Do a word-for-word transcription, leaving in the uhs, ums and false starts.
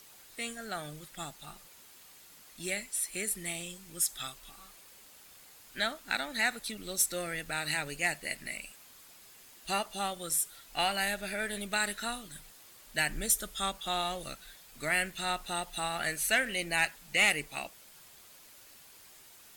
thing alone with Pawpaw. Yes, his name was Pawpaw. No, I don't have a cute little story about how he got that name. Pawpaw was all I ever heard anybody call him. Not Mister Pawpaw or Grandpa Pawpaw, and certainly not Daddy Pawpaw.